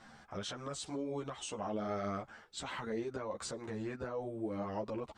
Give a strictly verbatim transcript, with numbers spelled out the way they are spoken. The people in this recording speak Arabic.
علشان نسمو ونحصل على صحة جيدة وأجسام جيدة وعضلات